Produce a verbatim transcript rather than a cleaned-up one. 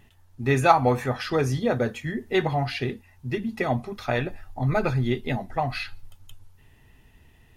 Des arbres furent choisis, abattus, ébranchés, débités en poutrelles, en madriers et en planches.